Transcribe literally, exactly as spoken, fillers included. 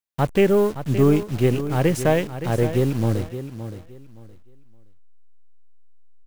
ᱟᱛᱮᱨᱚ ᱫᱩᱭ ᱜᱮᱞ ᱟᱨᱮᱥᱟᱭ ᱟᱨᱮᱜᱮᱞ ᱢᱚᱬᱮ